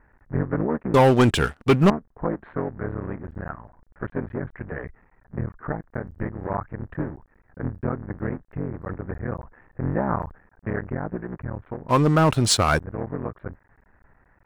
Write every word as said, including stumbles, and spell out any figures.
They have been working all winter, but not quite so busily as now, for since yesterday they have cracked that big rock in two, and dug the great cave under the hill, and now they are gathered in council on the mountainside that overlooks it.